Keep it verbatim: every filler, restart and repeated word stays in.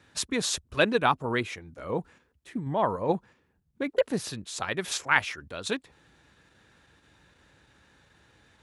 This be a splendid operation, though. Tomorrow, magnificent sight of Slasher, does it?